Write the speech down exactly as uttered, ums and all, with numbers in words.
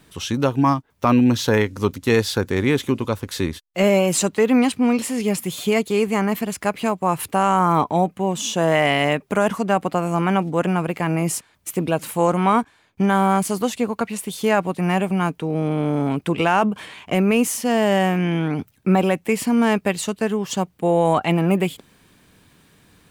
στο Σύνταγμα, φτάνουμε σε εκδοτικές εταιρείες και ούτω καθεξής. Ε, Σωτήρη, μιας που μίλησες για στοιχεία και ήδη ανέφερες κάποια από αυτά, όπως ε, προέρχονται από τα δεδομένα που μπορεί να βρει κανείς στην πλατφόρμα, να σας δώσω και εγώ κάποια στοιχεία από την έρευνα του, του Lab. Εμείς ε, μελετήσαμε περισσότερους από ενενήντα